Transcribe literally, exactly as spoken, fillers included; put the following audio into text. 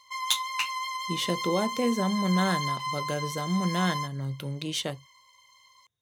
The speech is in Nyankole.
ishatu watezamu munaana ukagabizamu munaana notunga ishatu.